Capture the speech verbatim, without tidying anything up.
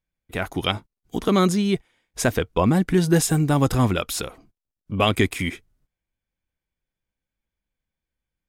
Cœur courant. Autrement dit, ça fait pas mal plus de scènes dans votre enveloppe, ça. Banque Q.